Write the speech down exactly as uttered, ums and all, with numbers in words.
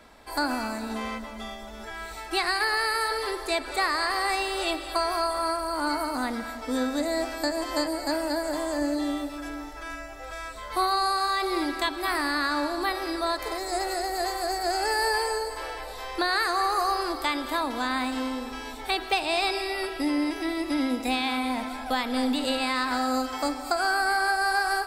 อ้ายยามเจ็บใจอ่อนเวอฮ้อนกับหนาวมันบ่คือมาอ้อมกันเข้าไว้ให้เป็นแท้กว่าหนึ่งเดียว